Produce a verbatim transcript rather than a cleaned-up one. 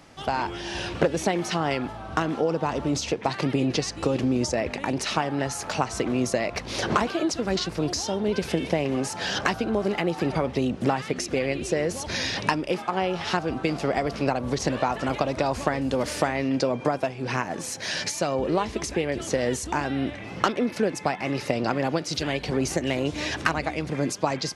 That, but at the same time, I'm all about it being stripped back and being just good music and timeless classic music. I get inspiration from so many different things. I think more than anything, probably life experiences. Um, if I haven't been through everything that I've written about, then I've got a girlfriend or a friend or a brother who has. So life experiences, um, I'm influenced by anything. I mean, I went to Jamaica recently and I got influenced by just